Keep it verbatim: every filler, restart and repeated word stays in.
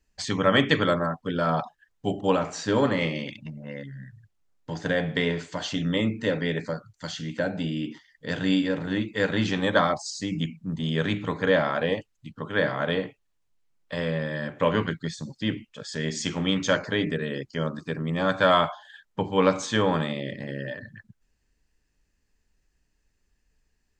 Sicuramente quella, quella popolazione eh, potrebbe facilmente avere fa- facilità di ri- ri- rigenerarsi, di, di riprocreare, di procreare eh, proprio per questo motivo. Cioè, se si comincia a credere che una determinata popolazione eh,